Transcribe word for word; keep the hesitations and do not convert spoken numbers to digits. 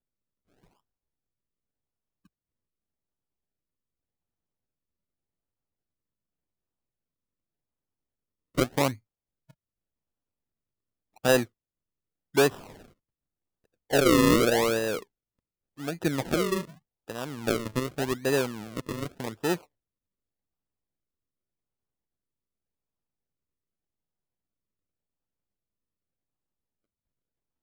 الفل. حلو. بس آه، ممكن نخلي تمام لو في فاضل بدل نص ملفوف